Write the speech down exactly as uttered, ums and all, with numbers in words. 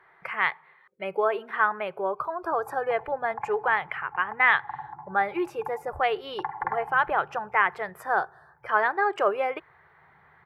看，美国银行美国空头策略部门主管卡巴纳，我们预期这次会议不会发表重大政策，考量到九月